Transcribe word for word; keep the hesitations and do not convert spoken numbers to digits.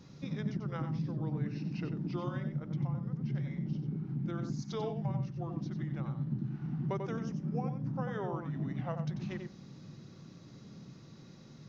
international relationship during a time of change, there's still much work to be done. But there's one priority we have to keep